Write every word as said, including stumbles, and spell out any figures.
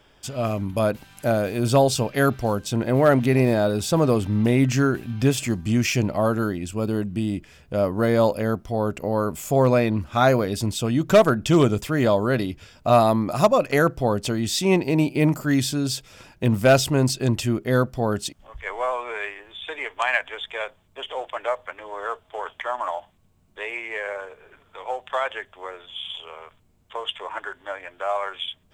Um, but uh, it was also airports. And, and where I'm getting at is some of those major distribution arteries, whether it be uh, rail, airport, or four-lane highways. And so you covered two of the three already. Um, how about airports? Are you seeing any increases, investments into airports? Okay, well, the city of Minot just got just opened up a new airport terminal. They uh, the whole project was uh, close to one hundred million dollars.